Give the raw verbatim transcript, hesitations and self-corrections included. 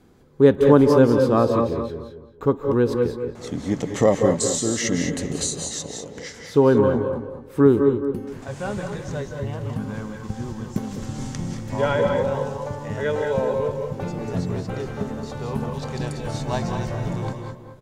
We had twenty-seven sausages, cooked brisket. So you get the proper insertion into the sausage. Soy milk, fruit. I found a good sized pan over there. We can do it with some. Yeah, I, I, I got a little olive oil. Some of this brisket in the stove. I'm just gonna have to slice it.